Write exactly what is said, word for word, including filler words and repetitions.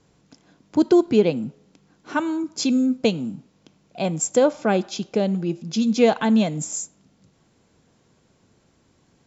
Putu Piring Hum Chim Peng and Stir Fry Chicken with Ginger Onions